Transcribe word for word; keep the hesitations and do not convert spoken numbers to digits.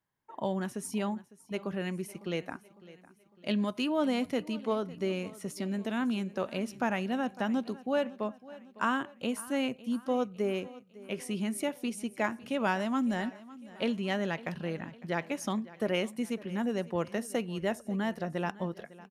o una sesión de correr en bicicleta. El motivo de este tipo de sesión de entrenamiento es para ir adaptando tu cuerpo a ese tipo de exigencia física que va a demandar el día de la carrera, ya que son tres disciplinas de deportes seguidas una detrás de la otra.